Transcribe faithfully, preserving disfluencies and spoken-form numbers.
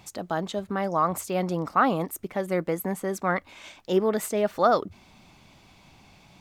A bunch of my long-standing clients because their businesses weren't able to stay afloat.